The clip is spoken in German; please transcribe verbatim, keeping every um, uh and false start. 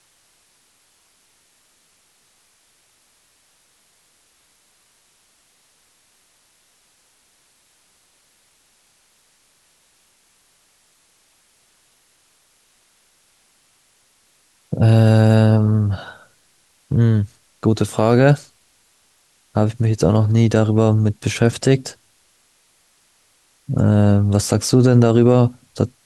Ähm, hm, Gute Frage. Habe ich mich jetzt auch noch nie darüber mit beschäftigt. Ähm, was sagst du denn darüber?